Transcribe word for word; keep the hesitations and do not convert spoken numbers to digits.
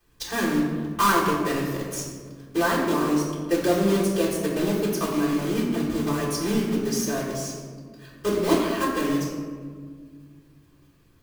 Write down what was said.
Term, I get benefits. Likewise, the government gets the benefits of my money and provides me with the service. But what happens